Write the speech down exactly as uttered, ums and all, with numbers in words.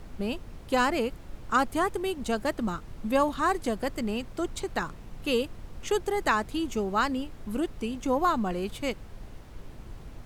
મેં ક્યારેક આધ્યાત્મિક જગતમાં વ્યવહાર જગતને તુચ્છતા કે ક્ષુદ્રતાથી જોવાની વૃત્તિ જોવા મળે છે.